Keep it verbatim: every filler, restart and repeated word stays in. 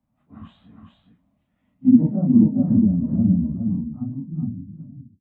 Il vocabolo